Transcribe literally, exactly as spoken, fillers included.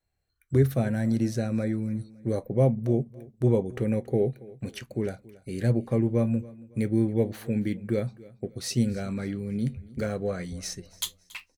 bwefaanaanyiriza amayuuni lwakuba bwo buba butonoko mu kikula era bukalubamu ne bwe buba bufumbiddwa okusinga amayuuni ga bwayiise.